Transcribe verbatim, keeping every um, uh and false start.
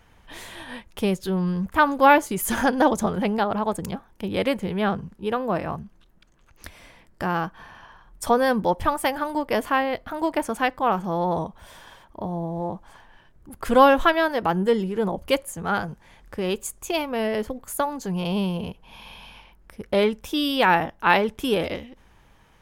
이렇게 좀 탐구할 수 있어야 한다고 저는 생각을 하거든요. 예를 들면 이런 거예요. 그러니까 저는 뭐 평생 한국에 살, 한국에서 살 거라서 어, 그럴 화면을 만들 일은 없겠지만 그 에이치티엠엘 속성 중에 그 엘티알, 알티엘